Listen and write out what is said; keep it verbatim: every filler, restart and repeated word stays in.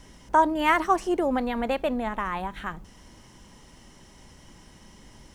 ตอนนี้เท่าที่ดูมันยังไม่ได้เป็นเนื้อร้ายอะค่ะ